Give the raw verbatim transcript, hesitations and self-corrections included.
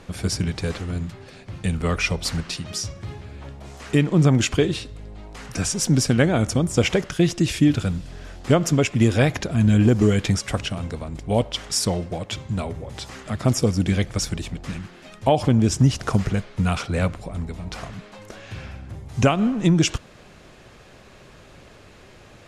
Facilitatorin in Workshops mit Teams. In unserem Gespräch, das ist ein bisschen länger als sonst, da steckt richtig viel drin. Wir haben zum Beispiel direkt eine Liberating Structure angewandt. What, so what, now what. Da kannst du also direkt was für dich mitnehmen. Auch wenn wir es nicht komplett nach Lehrbuch angewandt haben. Dann im Gespräch